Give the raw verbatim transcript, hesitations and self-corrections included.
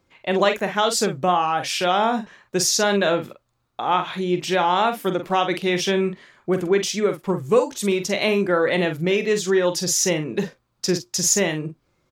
And like the house of Baasha, the son of Ahijah, for the provocation with which you have provoked me to anger and have made Israel to sin. To, to sin.